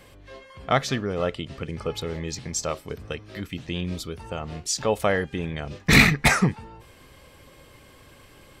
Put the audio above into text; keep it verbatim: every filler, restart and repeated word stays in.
I actually really liking putting clips over music and stuff with like goofy themes, with um, Skullfire being um